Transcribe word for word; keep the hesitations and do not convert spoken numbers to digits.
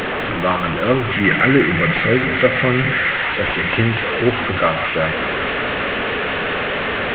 Sie waren irgendwie alle überzeugt davon, dass ihr Kind hochbegabt sei.